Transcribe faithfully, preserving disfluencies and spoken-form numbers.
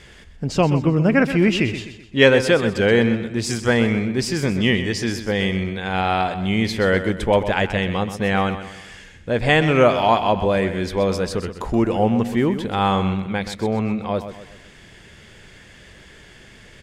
And Simon Goodwin, they've got a few issues. Yeah, they certainly do, and this has been this isn't new. This has been uh, news for a good twelve to eighteen months now, and they've handled it, I, I believe, as well as they sort of could on the field. Um, Max Gawn, I was,